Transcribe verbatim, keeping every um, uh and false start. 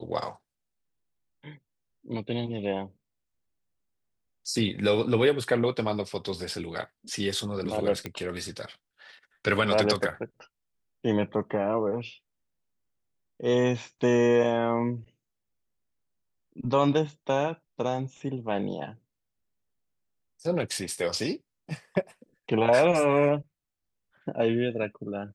Wow. No tenía ni idea. Sí, lo, lo voy a buscar, luego te mando fotos de ese lugar. Sí, es uno de los Vale, lugares que quiero visitar. Pero bueno, te vale, toca. perfecto. Y me toca, a ver. Este, em, ¿dónde está Transilvania? Eso no existe, ¿o sí? Claro, ahí vive Drácula.